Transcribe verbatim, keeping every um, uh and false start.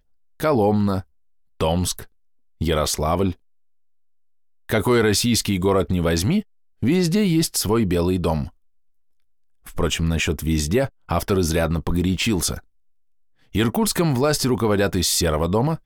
Коломна, Томск, Ярославль. Какой российский город ни возьми, везде есть свой Белый дом. Впрочем, насчет «везде» автор изрядно погорячился. Иркутском власти руководят из Серого дома,